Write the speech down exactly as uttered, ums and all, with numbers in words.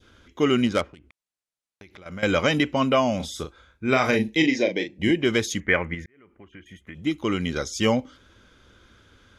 colonies africaines réclamaient leur indépendance. La reine Élisabeth deux devait superviser le processus de décolonisation